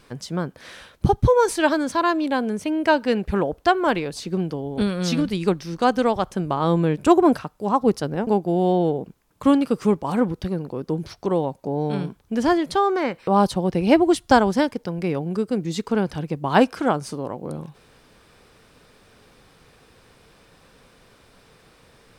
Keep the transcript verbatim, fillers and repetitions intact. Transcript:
않지만 퍼포먼스를 하는 사람이라는 생각은 별로 없단 말이에요. 지금도 음, 지금도 이걸 누가 들어 같은 마음을 조금은 갖고 하고 있잖아요. 거고 그러니까 그걸 말을 못 하겠는 거예요. 너무 부끄러워갖고. 음. 근데 사실 처음에 와 저거 되게 해보고 싶다라고 생각했던 게 연극은 뮤지컬이랑 다르게 마이크를 안 쓰더라고요.